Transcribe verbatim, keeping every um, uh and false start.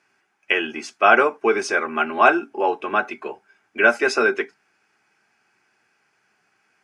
El disparo puede ser manual o automático, gracias a detectores